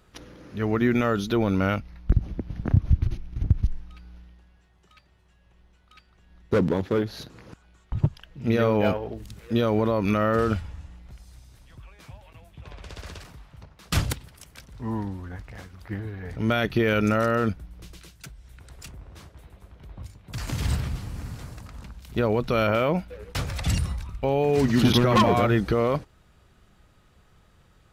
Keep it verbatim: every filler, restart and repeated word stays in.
Yo, what are you nerds doing, man? What's up, Bumface? Yo, yo, yo, what up, nerd? Ooh, that guy's good. Come back here, nerd. Yo, what the hell? Oh, you just got bodied, girl.